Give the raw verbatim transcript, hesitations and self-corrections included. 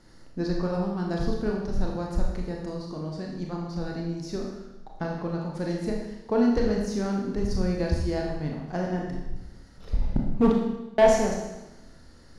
Les recordamos mandar sus preguntas al WhatsApp que ya todos conocen y vamos a dar inicio a, con la conferencia con la intervención de Zoe García Romero. Adelante. Muchas gracias.